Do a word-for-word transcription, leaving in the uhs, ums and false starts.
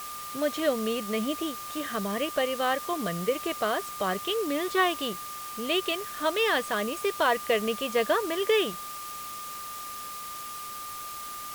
मुझे उम्मीद नहीं थी कि हमारे परिवार को मंदिर के पास पार्किंग मिल जाएगी, लेकिन हमें आसानी से पार्क करने की जगह मिल गई।